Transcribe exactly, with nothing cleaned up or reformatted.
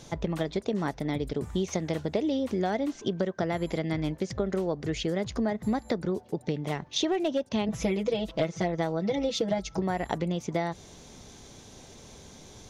ಮಾಧ್ಯಮಗಳ ಜೊತೆ ಮಾತನಾಡಿದರು. ಈ ಸಂದರ್ಭದಲ್ಲಿ ಲಾರೆನ್ಸ್ ಇಬ್ಬರು ಕಲಾವಿದರನ್ನ ನೆನಪಿಸಿಕೊಂಡ್ರು. ಒಬ್ರು ಶಿವರಾಜ್ ಕುಮಾರ್, ಮತ್ತೊಬ್ರು ಉಪೇಂದ್ರ. ಶಿವಣ್ಣಗೆ ಥ್ಯಾಂಕ್ಸ್ ಹೇಳಿದ್ರೆ ಎರಡ್ ಸಾವಿರದ ಒಂದರಲ್ಲಿ ಶಿವರಾಜ್ ಕುಮಾರ್ ಅಭಿನಯಿಸಿದ